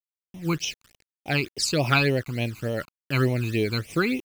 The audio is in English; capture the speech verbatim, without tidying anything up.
which I still highly recommend for everyone to do. They're free,